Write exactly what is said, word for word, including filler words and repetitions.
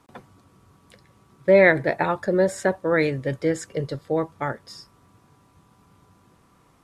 There, the alchemists separated the disc into four parts.